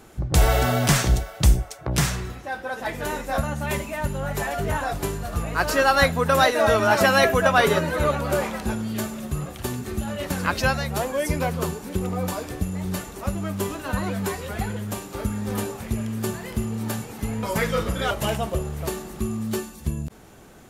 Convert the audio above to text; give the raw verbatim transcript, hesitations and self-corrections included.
अक्षय दादा एक फोटो पाहिजे. अक्षय दादा एक फोटो पाहिजे. अक्षय दादा एक